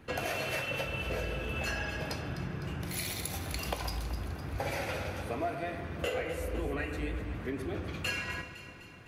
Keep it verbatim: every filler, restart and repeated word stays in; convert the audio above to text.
Summer है, ice तो होना ही चाहिए ड्रिंक्स में।